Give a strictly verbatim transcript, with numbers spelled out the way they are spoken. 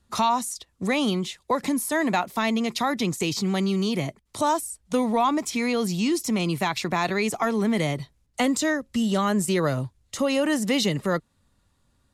cost, range, or concern about finding a charging station when you need it. Plus, the raw materials used to manufacture batteries are limited. Enter Beyond Zero, Toyota's vision for a